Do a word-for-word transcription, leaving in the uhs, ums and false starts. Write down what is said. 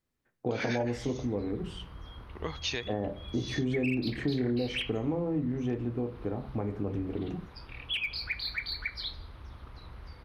Guatemala'da kullanıyoruz. Okey. Ee, iki yüz elli iki yüz yirmi beş gramı yüz elli dört gram Manitoba indirmeli.